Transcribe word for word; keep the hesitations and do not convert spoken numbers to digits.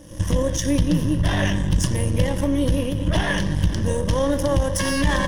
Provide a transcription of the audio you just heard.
Poetry is making for me. The one for tonight.